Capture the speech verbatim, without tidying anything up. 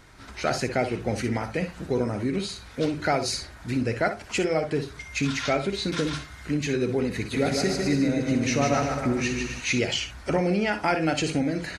șase cazuri confirmate cu coronavirus, un caz vindecat, celelalte cinci cazuri sunt în clinicile de boli infecțioase din Timișoara, Cluj și Iași. România are în acest moment